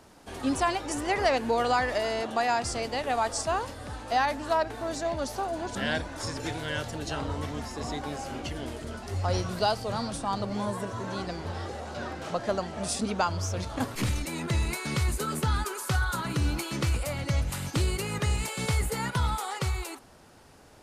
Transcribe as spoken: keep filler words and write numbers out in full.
İnternet dizileri de evet bu aralar e, bayağı şeyde, revaçta. Eğer güzel bir proje olursa olur. Eğer siz birinin hayatını canlandırmak isteseydiniz kim olurdu? Ay güzel soru ama şu anda buna hazırlıklı değilim. Bakalım, düşüneyim ben bu soruyu.